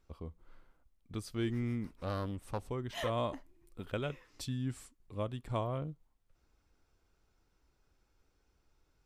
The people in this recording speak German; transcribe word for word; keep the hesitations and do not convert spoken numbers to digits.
Sache. Deswegen ähm, verfolge ich da relativ radikal